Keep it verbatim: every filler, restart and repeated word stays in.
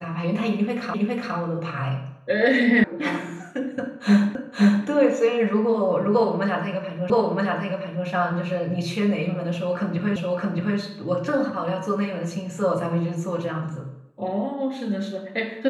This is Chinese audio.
打牌，因为他一定会卡，一定会卡我的牌。对，所以如果如果我们俩在一个牌桌，如果我们俩在一个牌桌上，就是你缺哪一门的时候，我可能就会说，我可能就会，我正好要做那一门青色，我才会去做这样子。哦，是的，是的，哎，这